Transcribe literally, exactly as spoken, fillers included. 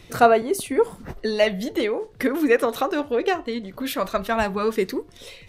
Travailler sur la vidéo que vous êtes en train de regarder. Du coup, je suis en train de faire la voix off et tout.